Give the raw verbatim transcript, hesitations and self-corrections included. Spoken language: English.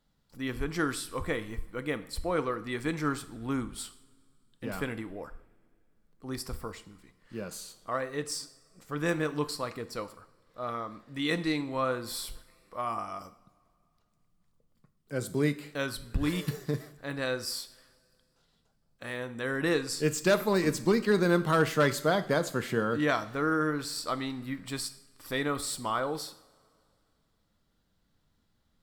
The Avengers, okay, if, again, spoiler, the Avengers lose Infinity yeah. War. At least the first movie. Yes. All right, it's for them, it looks like it's over. Um, the ending was... Uh, as bleak. As bleak and as... And there it is. It's definitely, it's bleaker than Empire Strikes Back, that's for sure. Yeah, there's, I mean, you just, Thanos smiles.